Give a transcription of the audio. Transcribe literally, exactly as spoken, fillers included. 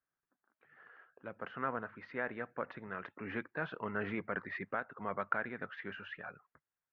La persona beneficiària pot signar els projectes on hagi participat com a becària d'acció social.